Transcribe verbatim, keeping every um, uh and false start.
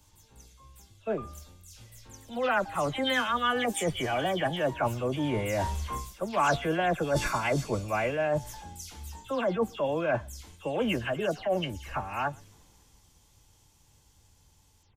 雖冇啦，頭先咧啱啱拎嘅時候咧，隱約撳到啲嘢啊。咁話說咧，佢個踩盤位咧都係喐到嘅，果然係呢個 Tommy 卡。